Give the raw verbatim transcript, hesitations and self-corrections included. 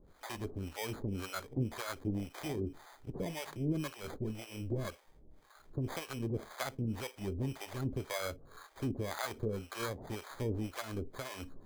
two different voices and that interacting with chords, it's almost limitless what you can get. From something that just fattens up your vintage amplifier through to a hyper aggressive fuzzy kind of tone.